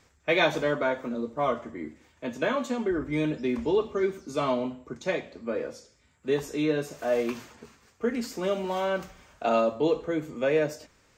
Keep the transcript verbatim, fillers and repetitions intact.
Hey guys, today we're back with another product review. And today I'm going to be reviewing the Bulletproof Zone Protect Vest. This is a pretty slim line uh, bulletproof vest.